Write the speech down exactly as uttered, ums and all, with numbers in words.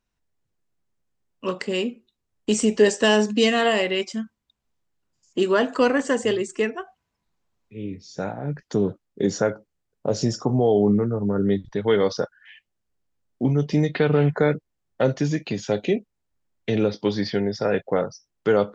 Ok. ¿Y si tú estás bien a la derecha, igual corres hacia la izquierda? Exacto, exacto. Así es como uno normalmente juega. O sea, uno tiene que arrancar antes de que saquen en las posiciones adecuadas. Pero